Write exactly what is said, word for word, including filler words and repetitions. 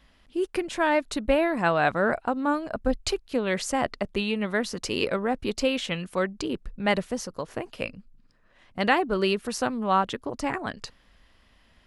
He contrived to bear, however, among a particular set at the university, a reputation for deep metaphysical thinking, and I believe for some logical talent.